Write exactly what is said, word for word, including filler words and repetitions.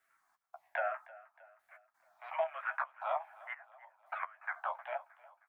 Uh, his mum was a doctor. Yeah. Sorry, no doctor.